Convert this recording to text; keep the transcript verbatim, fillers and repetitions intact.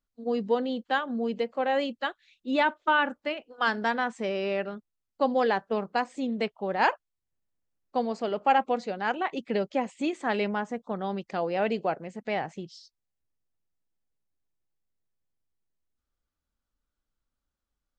muy bonita, muy decoradita, y aparte mandan a hacer como la torta sin decorar, como solo para porcionarla, y creo que así sale más económica. Voy a averiguarme ese pedacito.